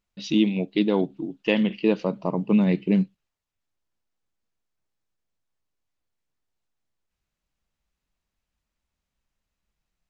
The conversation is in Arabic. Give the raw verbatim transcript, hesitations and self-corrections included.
نسيم وكده وب- وبتعمل كده، فانت ربنا هيكرمك.